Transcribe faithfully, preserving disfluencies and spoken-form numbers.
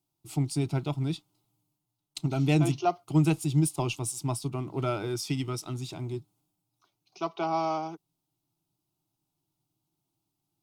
funktioniert halt doch nicht. Und dann werden ja, sie glaub, grundsätzlich misstrauisch, was das Mastodon oder äh, das Fediverse an sich angeht. Ich glaube, da